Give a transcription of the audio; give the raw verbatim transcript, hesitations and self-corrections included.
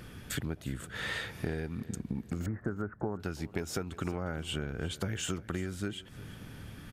Afirmativo. Uh, vistas as contas e pensando que não haja as tais surpresas,